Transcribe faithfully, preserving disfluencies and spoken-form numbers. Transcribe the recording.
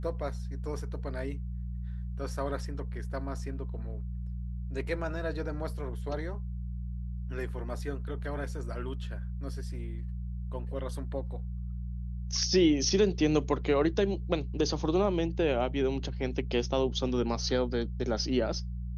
topas y todos se topan ahí. Entonces ahora siento que está más siendo como de qué manera yo demuestro al usuario la información. Creo que ahora esa es la lucha. No sé si concuerdas un poco. Sí, sí lo entiendo, porque ahorita, hay, bueno, desafortunadamente ha habido mucha gente que ha estado usando demasiado de, de las I As